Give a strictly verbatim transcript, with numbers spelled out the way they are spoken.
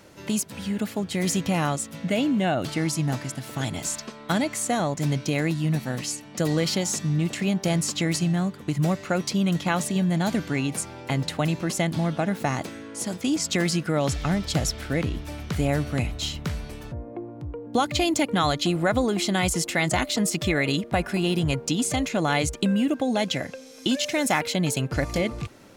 These beautiful Jersey cows, they know Jersey milk is the finest. Unexcelled in the dairy universe. Delicious, nutrient-dense Jersey milk with more protein and calcium than other breeds and twenty percent more butterfat. So these Jersey girls aren't just pretty, they're rich. Blockchain technology revolutionizes transaction security by creating a decentralized, immutable ledger. Each transaction is encrypted,